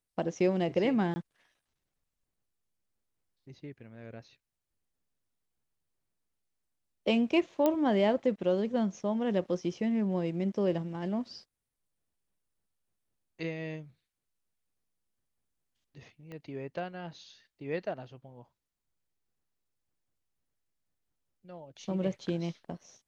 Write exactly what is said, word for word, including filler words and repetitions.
Parecía una Sí, sí, crema. sí, sí, pero me da gracia. ¿En qué forma de arte proyectan sombras la posición y el movimiento de las manos? Eh, Definida tibetanas. Tibetanas, supongo. No, Sombras chinescas. chinescas.